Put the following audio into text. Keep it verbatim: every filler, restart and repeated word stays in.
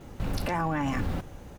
แกเอาไงอ่ะ